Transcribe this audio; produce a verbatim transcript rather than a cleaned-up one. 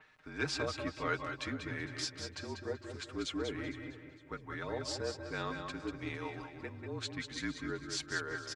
This occupied the two maids until breakfast was ready, when we all sat down to the meal in most exuberant spirits.